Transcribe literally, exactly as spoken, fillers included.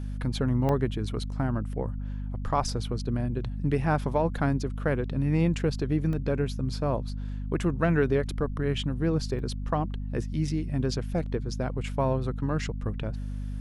concerning mortgages was clamored for, a process was demanded in behalf of all kinds of credit and in the interest of even the debtors themselves, which would render the expropriation of real estate as prompt, as easy, and as effective as that which follows a commercial protest.